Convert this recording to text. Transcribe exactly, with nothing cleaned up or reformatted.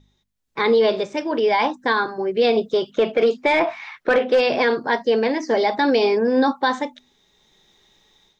A nivel de seguridad estaba muy bien y qué, qué triste, porque em, aquí en Venezuela también nos pasa